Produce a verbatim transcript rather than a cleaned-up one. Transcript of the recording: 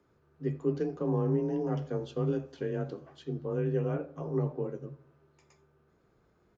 Discuten cómo Eminem alcanzó el estrellato, sin poder llegar a un acuerdo.